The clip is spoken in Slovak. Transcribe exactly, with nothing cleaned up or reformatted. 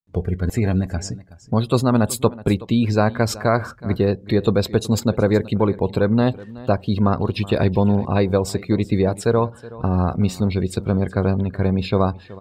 poprípade firemné kasy. Môže to znamenať stop pri tých zákazkách, kde tieto bezpečnostné previerky boli potrebné. Takých má určite aj Bonu, aj Well Security viacero a myslím, že vicepremiérka Veronika Remišová